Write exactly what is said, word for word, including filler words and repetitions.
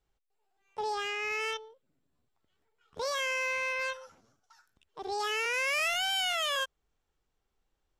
Rian, Rian, Rian.